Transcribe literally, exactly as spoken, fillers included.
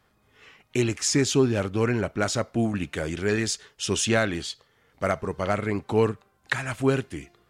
El exceso de ardor en la plaza pública y redes sociales para propagar rencor cala fuerte.